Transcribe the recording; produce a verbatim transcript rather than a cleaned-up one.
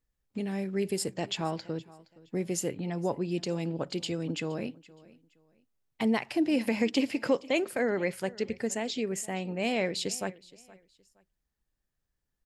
you know, revisit that childhood, revisit, you know, what were you doing? What did you enjoy? And that can be a very difficult thing for a reflector, because as you were saying there, it's just like,